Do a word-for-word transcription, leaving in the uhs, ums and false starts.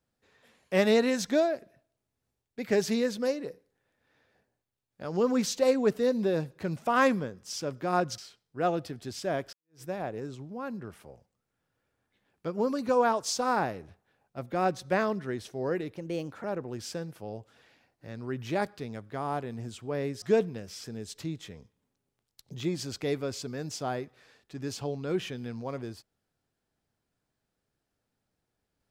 And it is good because He has made it. And when we stay within the confinements of God's relative to sex, is that is wonderful. But when we go outside of God's boundaries for it, it can be incredibly sinful and rejecting of God and His ways, goodness in His teaching. Jesus gave us some insight to this whole notion in one of His